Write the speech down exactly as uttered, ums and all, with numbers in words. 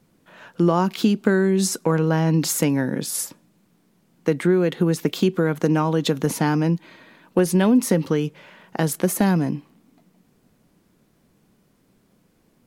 law keepers or land singers. The druid who was the keeper of the knowledge of the salmon was known simply as the salmon.